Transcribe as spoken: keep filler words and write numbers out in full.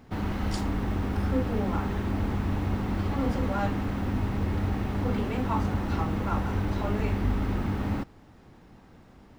คือบัวแค่รู้สึกว่าคนนี้ไม่พอสำหรับเขาหรือเปล่าเขาเลย